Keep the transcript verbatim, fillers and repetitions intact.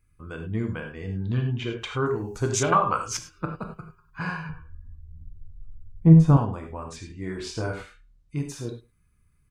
And then Newman in Ninja Turtle pajamas. It's only once a year, Steph. It's a